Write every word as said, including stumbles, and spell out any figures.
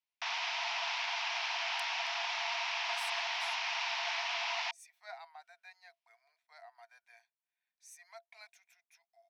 Si ƒe amadede nye gbemu ƒe amadede si meklẽ tututu o.